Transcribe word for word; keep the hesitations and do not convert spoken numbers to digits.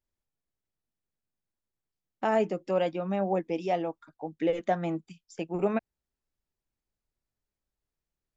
Ay, doctora, yo me volvería loca completamente. Seguro me...